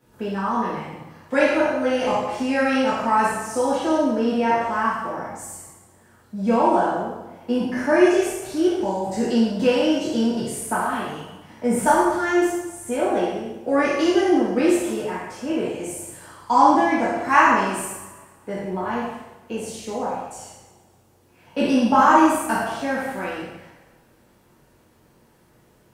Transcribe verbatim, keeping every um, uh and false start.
phenomenon frequently appearing across social media platforms. YOLO encourages people to engage in exciting and sometimes silly or even risky activities under the premise that life is short. It embodies a carefree,